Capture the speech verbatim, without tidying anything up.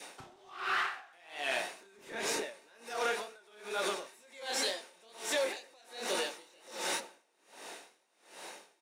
続きまして、なんで俺こんなド M なこと。続きまして、どっちを ひゃくパーセント でやっていきたいと思います。